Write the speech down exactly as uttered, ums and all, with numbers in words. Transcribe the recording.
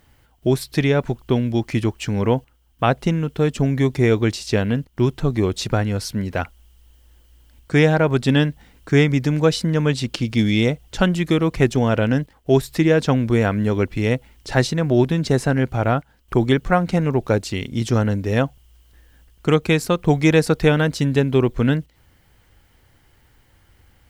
오스트리아 북동부 귀족층으로 마틴 루터의 종교 개혁을 지지하는 루터교 집안이었습니다. 그의 할아버지는 그의 믿음과 신념을 지키기 위해 천주교로 개종하라는 오스트리아 정부의 압력을 피해 자신의 모든 재산을 팔아 독일 프랑켄으로까지 이주하는데요. 그렇게 해서 독일에서 태어난 진젠도르프는